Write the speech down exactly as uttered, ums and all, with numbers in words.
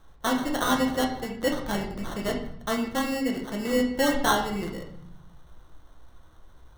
Until the other stuff is this kind of considered, understanding that it's a near four thousand units.